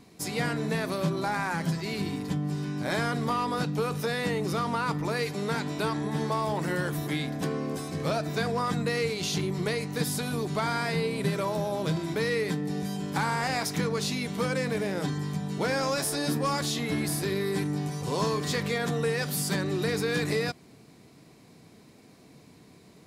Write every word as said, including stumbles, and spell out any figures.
See, I never like to eat, and Mama put things on my plate and I dumped them on her feet. But then one day she made the soup, I ate it all in bed. I asked her what she put in it in, well, this is what she said. Oh, chicken lips and lizard hips.